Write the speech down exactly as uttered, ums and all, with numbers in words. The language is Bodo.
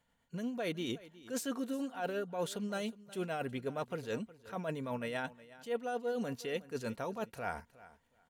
नों बायदि गोसो गुदुं आरो बावसोमनाय जुनार बिगोमाफोरजों खामानि मावनाया जेब्लाबो मोनसे गोजोनथाव बाथ्रा।